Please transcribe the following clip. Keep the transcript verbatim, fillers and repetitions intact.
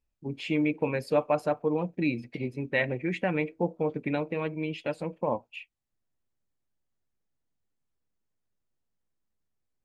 o time começou a passar por uma crise, crise interna, justamente por conta que não tem uma administração forte.